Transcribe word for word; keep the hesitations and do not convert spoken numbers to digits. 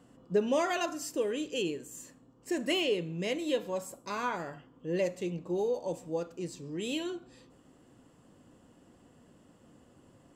The moral of the story is, today many of us are letting go of what is real